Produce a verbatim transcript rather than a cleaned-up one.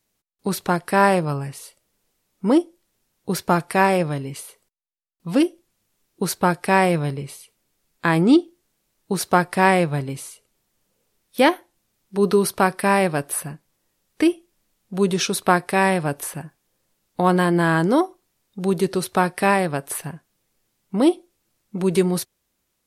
успокаивалась. Мы успокаивались. Вы успокаивались. Они успокаивались. Я буду успокаиваться. Ты будешь успокаиваться. Он, она, оно будет успокаиваться. Мы будем успокаиваться.